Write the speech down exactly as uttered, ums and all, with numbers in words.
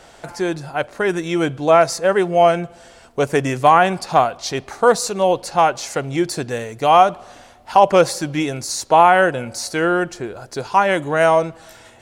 I pray that you would bless everyone with a divine touch, a personal touch from you today. God, help us to be inspired and stirred to, to higher ground